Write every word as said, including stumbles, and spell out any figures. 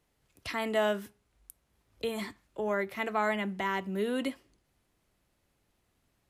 kind of in, or kind of are in a bad mood.